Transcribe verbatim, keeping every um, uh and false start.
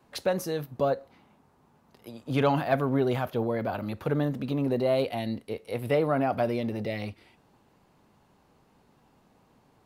expensive, but you don't ever really have to worry about them. You put them in at the beginning of the day, and if they run out by the end of the day,